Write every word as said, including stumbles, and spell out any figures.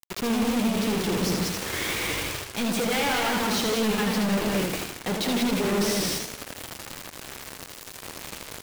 And today I'd like to show you how to make a tutu dress